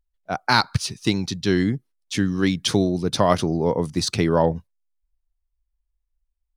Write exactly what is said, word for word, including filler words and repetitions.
uh, apt thing to do to retool the title of this key role.